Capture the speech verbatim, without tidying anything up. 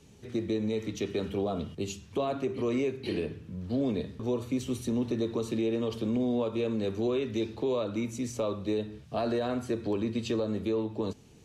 benefice pentru oameni. Deci toate proiectele bune vor fi susținute de consilierii noștri. Nu avem nevoie de coaliții sau de alianțe politice la nivelul Consiliului.